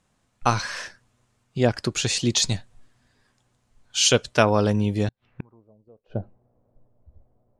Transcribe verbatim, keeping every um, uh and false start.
Ach, jak tu prześlicznie! Szeptała leniwie, mrużąc oczy.